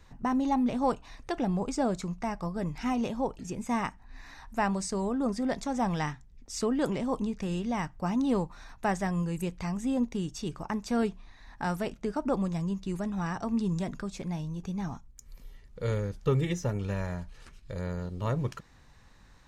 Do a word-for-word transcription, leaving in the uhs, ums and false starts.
ba mươi lăm lễ hội, tức là mỗi giờ chúng ta có gần hai lễ hội diễn ra. Và một số luồng dư luận cho rằng là số lượng lễ hội như thế là quá nhiều và rằng người Việt tháng Giêng thì chỉ có ăn chơi. À, vậy từ góc độ một nhà nghiên cứu văn hóa, ông nhìn nhận câu chuyện này như thế nào ạ? Ờ, tôi nghĩ rằng là uh, nói một